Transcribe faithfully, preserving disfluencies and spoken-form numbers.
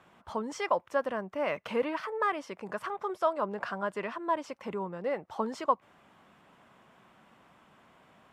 번식 업자들한테 개를 한 마리씩, 그러니까 상품성이 없는 강아지를 한 마리씩 데려오면은 번식 업